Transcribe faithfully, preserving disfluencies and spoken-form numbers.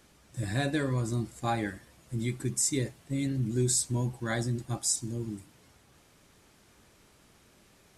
The heather was on fire, and you could see a thin blue smoke rising up slowly.